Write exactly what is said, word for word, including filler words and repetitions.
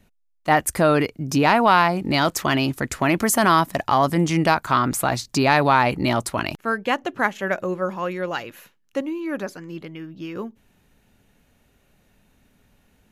That's code D I Y nail twenty for twenty percent off at oliveandjune.com slash DIY nail20. Forget the pressure to overhaul your life. The new year doesn't need a new you.